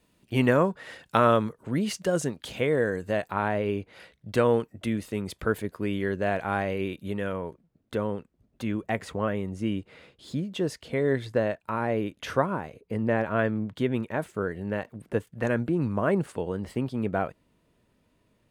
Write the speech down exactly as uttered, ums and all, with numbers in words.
You know, um, Reese doesn't care that I don't do things perfectly or that I, you know, don't do X, Y, and Z. He just cares that I try and that I'm giving effort and that that, that I'm being mindful and thinking about